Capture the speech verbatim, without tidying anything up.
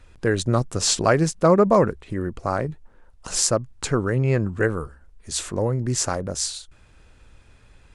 "There's not the slightest doubt about it," he replied. "A subterranean river is flowing beside us."